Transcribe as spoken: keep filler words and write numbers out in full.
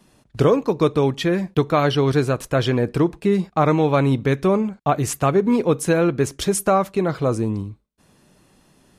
Dronkokotouče dokážou řezat tažené trubky, armovaný beton a i stavební ocel bez přestávky na chlazení.